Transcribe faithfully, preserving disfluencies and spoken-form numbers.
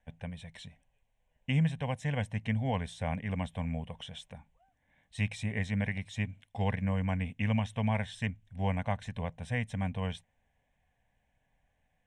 jättämiseksi. Ihmiset ovat selvästikin huolissaan ilmastonmuutoksesta. Siksi esimerkiksi koordinoimani ilmastomarssi vuonna kaksituhattaseitsemäntoista